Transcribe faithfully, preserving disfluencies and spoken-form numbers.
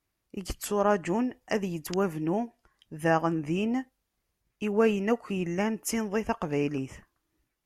i yetturaǧun ad yettwabnu daɣen din i wayen akk yellan d tinḍi taqbaylit.